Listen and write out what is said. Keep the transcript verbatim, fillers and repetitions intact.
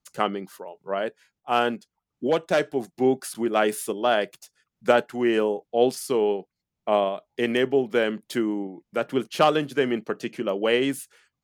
coming from, right? And what type of books will I select that will also uh, enable them to, that will challenge them in particular ways,